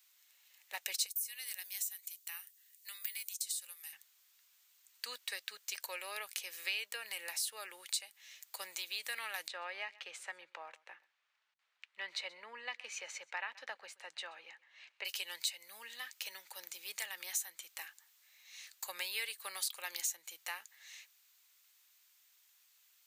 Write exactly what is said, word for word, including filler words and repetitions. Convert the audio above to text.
La percezione della mia santità non benedice solo me. Tutto e tutti coloro che vedo nella sua luce condividono la gioia che essa mi porta. Non c'è nulla che sia separato da questa gioia, perché non c'è nulla che non condivida la mia santità. Come io riconosco la mia santità,